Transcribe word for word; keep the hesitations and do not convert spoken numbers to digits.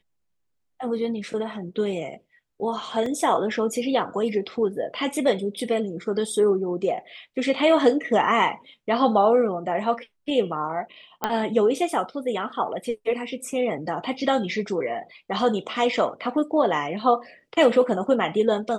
哎，我觉得你说的很对，哎，我很小的时候其实养过一只兔子，它基本就具备了你说的所有优点，就是它又很可爱，然后毛茸茸的，然后可以玩儿。呃，有一些小兔子养好了，其实它是亲人的，它知道你是主人，然后你拍手，它会过来，然后它有时候可能会满地乱蹦，